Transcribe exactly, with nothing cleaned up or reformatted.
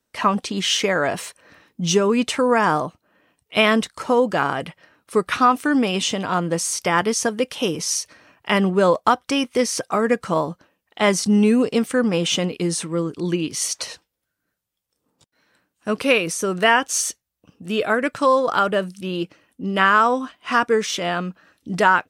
County Sheriff Joey Terrell and Kogod for confirmation on the status of the case and will update this article as new information is released. Okay, so that's the article out of the now habersham dot